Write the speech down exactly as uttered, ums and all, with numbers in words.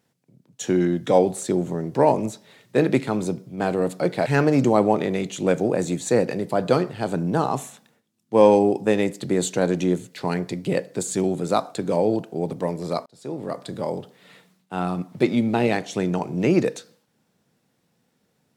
to gold, silver, and bronze, then it becomes a matter of, okay, how many do I want in each level, as you've said? And if I don't have enough, well, there needs to be a strategy of trying to get the silvers up to gold or the bronzes up to silver, up to gold. Um, but you may actually not need it.